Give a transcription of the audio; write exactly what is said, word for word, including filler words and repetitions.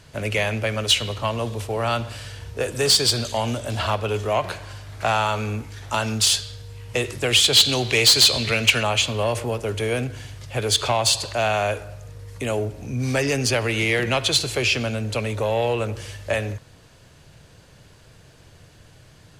and again by Minister McConlogue beforehand, this is an uninhabited rock, um, and it, there's just no basis under international law for what they're doing. It has cost uh, you know, millions every year, not just the fishermen in Donegal and, and